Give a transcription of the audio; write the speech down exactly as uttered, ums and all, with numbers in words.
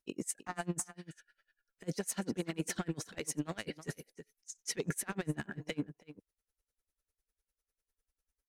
and there just hasn't been any time or space in life to, to, to examine that and think, and think